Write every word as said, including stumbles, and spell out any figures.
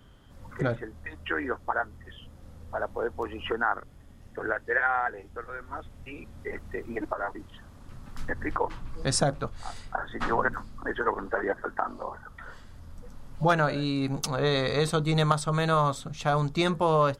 que claro. es el techo y los parantes, para poder posicionar los laterales y todo lo demás, y este y el parabrisas. ¿Me explico? Exacto. Así que bueno, eso es lo que nos estaría faltando ahora. Bueno, y eh, eso tiene más o menos ya un tiempo